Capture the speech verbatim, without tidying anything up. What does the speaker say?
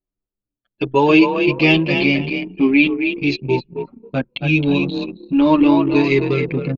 The boy began again to read his book, but he was no longer able to